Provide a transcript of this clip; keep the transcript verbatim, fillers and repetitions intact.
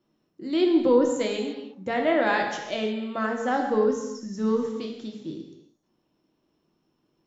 Lim Bo Seng Danaraj and Masagos Zulkifli